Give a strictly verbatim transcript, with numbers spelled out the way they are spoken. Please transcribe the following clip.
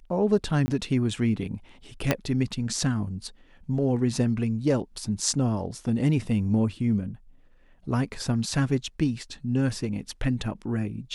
All the time that he was reading, he kept emitting sounds, more resembling yelps and snarls than anything more human, like some savage beast nursing its pent-up rage.